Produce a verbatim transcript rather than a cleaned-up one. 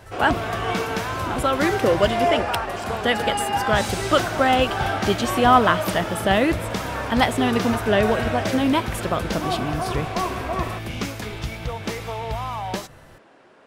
Well, that was our room tour. What did you think? Don't forget to subscribe to Book Break. Did you see our last episodes? And let us know in the comments below what you'd like to know next about the publishing industry.